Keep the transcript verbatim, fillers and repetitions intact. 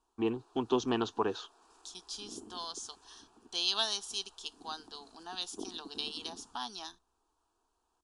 Vienen puntos menos por eso. Qué chistoso. Te iba a decir que cuando una vez que logré ir a España,